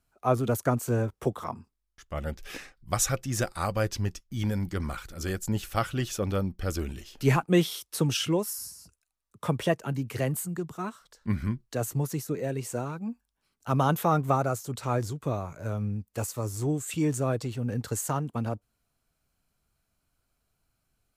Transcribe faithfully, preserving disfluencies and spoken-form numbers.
also das ganze Programm. Spannend. Was hat diese Arbeit mit Ihnen gemacht? Also jetzt nicht fachlich, sondern persönlich. Die hat mich zum Schluss komplett an die Grenzen gebracht. Mhm. Das muss ich so ehrlich sagen. Am Anfang war das total super. Ähm, das war so vielseitig und interessant. Man hat